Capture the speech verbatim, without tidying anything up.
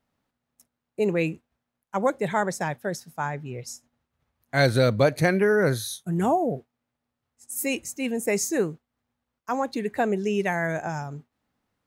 anyway, I worked at Harborside first for five years. As a butt tender? As oh, no. See, Stephen say, Sue, I want you to come and lead our um,